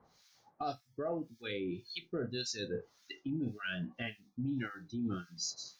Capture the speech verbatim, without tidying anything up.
Off-Broadway, he produced "The Immigrant" and "Minor Demons".